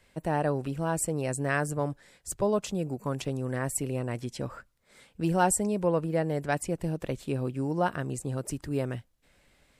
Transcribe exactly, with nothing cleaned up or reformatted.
signatárov vyhlásenia s názvom Spoločne k ukončeniu násilia na deťoch. Vyhlásenie bolo vydané dvadsiateho tretieho júla a my z neho citujeme.